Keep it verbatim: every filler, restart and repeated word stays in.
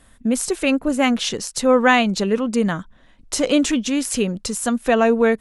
Mister Fink was anxious to arrange a little dinner to introduce him to some fellow workers.